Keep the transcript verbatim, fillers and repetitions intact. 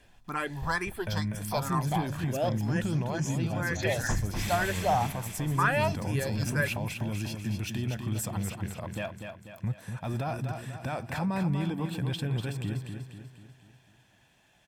But I'm ready for Jake ähm, to start off. Well, let's see where Jake start us off. My idea is that Schauspieler sich in bestehender Kulisse angespielt haben. Ja, ja, ja. Also da, da, da kann man Nele wirklich an der Stelle nur recht geben.